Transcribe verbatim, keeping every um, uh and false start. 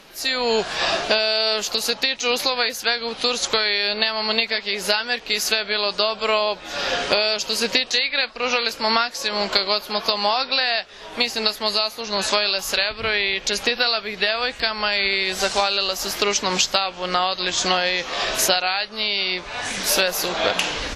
Što se tiče uslova i svega u Turskoj nemamo nikakvih zamerki, sve je bilo dobro. Što se tiče igre, pružali smo maksimum kako god smo to mogle. Mislim da smo zaslužno osvojile srebro i čestitala bih devojkama i zahvalila se stručnom štabu na odličnoj saradnji i sve super.